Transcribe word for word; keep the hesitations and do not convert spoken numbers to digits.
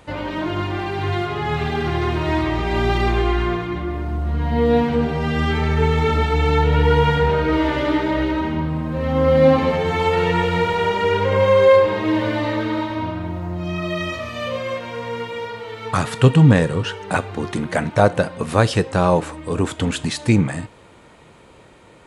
Αυτό το μέρος από την καντάτα Wache auf Ruftungsstime